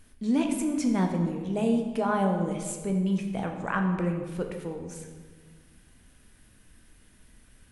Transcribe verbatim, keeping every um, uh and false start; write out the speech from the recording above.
Lexington Avenue lay guileless beneath their rambling footfalls.